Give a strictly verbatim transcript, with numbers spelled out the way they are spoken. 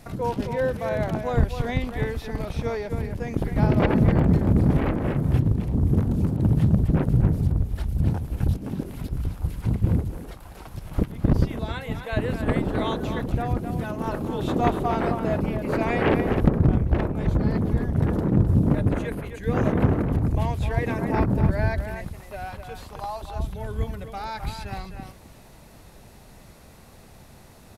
Go over here by our Polaris Rangers and we'll show you a few things we got over here. You can see Lonnie's got his Ranger all tricked out. He's got a lot of cool stuff on it that he designed. Um, he's got a nice rack here. Got the Jiffy drill that mounts right on top of the rack, and it uh, just allows us more room in the box. Um,